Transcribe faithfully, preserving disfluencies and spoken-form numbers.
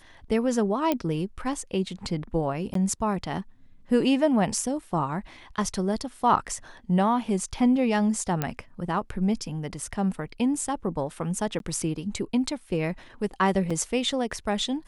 There was a widely press-agented boy in Sparta who even went so far as to let a fox gnaw his tender young stomach without permitting the discomfort inseparable from such a proceeding to interfere with either his facial expression